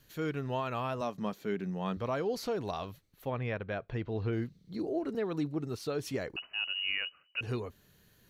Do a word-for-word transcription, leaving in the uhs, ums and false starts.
Food and wine. I love my food and wine, but I also love finding out about people who you ordinarily wouldn't associate with, who are